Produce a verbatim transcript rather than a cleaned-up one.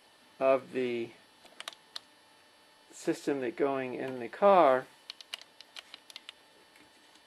of the system that going in the car